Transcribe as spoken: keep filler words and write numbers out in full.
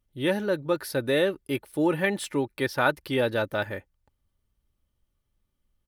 यह लगभग सदैव एक फ़ोरहैंड स्ट्रोक के साथ किया जाता है।